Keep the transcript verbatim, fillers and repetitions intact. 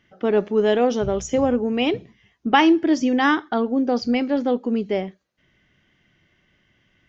però poderosa del seu argument, va impressionar alguns dels membres del comitè.